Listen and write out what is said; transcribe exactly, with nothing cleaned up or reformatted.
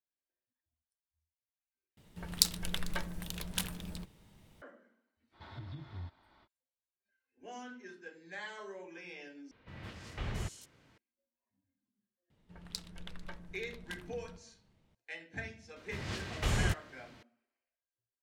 One is the narrow lens. It reports and paints a picture of America